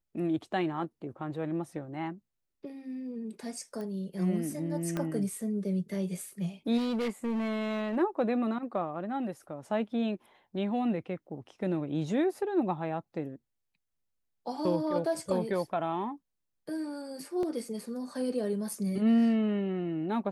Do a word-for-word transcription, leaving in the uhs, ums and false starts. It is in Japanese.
うん、行きたいなっていう感じはありますよね。うーん、確かに。いや、温うん泉の近くにうん。住んでみたいですね。いいですね。なんかでもなんかあれなんですか、最近日本で結構聞くのが移住するのが流行ってる。東ああ、京、確かに。東京から。うーん、そうですね。その流行りありますうーね。ん、なんか